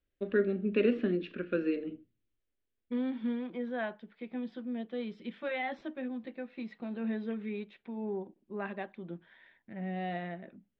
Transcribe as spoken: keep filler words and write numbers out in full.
Uma pergunta interessante para fazer, né? Uhum, exato. Por que que eu me submeto a isso? E foi essa pergunta que eu fiz quando eu resolvi, tipo, largar tudo. É,